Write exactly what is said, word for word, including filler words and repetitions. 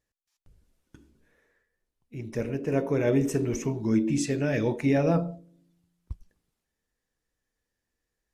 Interneterako erabiltzen duzun goitizena egokia da?